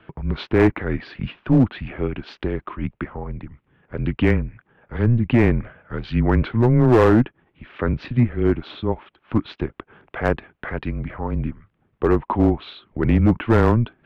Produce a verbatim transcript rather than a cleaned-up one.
On the staircase he thought he heard a stair creak behind him, and again and again as he went along the road he fancied he heard a soft footstep pad padding behind him. But of course when he looked round